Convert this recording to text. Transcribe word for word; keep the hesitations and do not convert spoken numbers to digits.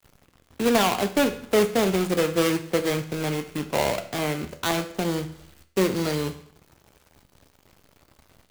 you know, I think there's certain things that are very triggering to many people, and I can certainly